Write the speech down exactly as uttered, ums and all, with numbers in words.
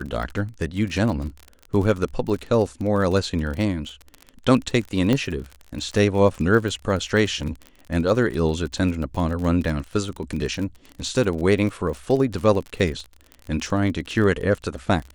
Doctor, that you gentlemen, who have the public health more or less in your hands, don't take the initiative and stave off nervous prostration and other ills attendant upon a run-down physical condition instead of waiting for a fully developed case and trying to cure it after the fact.